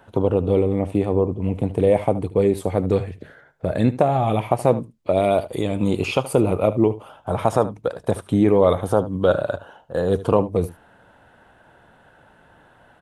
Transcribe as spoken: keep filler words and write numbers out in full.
اعتبر الدولة اللي أنا فيها برضو ممكن تلاقي حد كويس وحد وحش. فأنت على حسب آه، يعني الشخص اللي هتقابله، على حسب تفكيره، على حسب آه، آه، اتربى